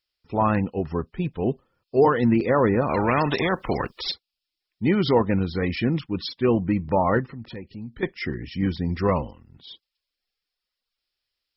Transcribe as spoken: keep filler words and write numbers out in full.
flying over people, or in the area around airports. News organizations would still be barred from taking pictures using drones.